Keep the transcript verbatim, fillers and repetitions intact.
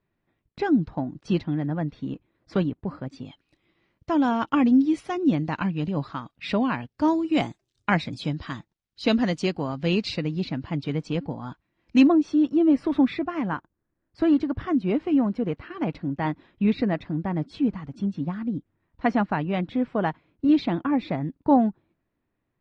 正统继承人的问题，所以不和解。到了二零一三年的二月六号，首尔高院二审宣判，宣判的结果维持了一审判决的结果。李梦溪因为诉讼失败了，所以这个判决费用就得他来承担，于是呢承担了巨大的经济压力。他向法院支付了一审、二审共